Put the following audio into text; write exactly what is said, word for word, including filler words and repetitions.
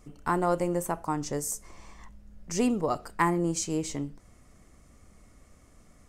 unearthing the subconscious, dream work and initiation.